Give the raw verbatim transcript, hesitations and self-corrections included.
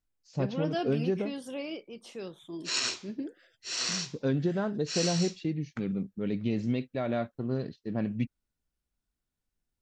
Ve Saçmalık. burada bin iki Önceden yüz liraya içiyorsun. Hı hı. önceden mesela hep şey düşünürdüm. Böyle gezmekle alakalı işte hani